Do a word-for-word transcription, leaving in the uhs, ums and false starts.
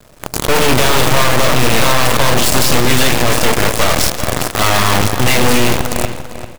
holding down the power button and all our call just listening to music, has different effects. Um, namely,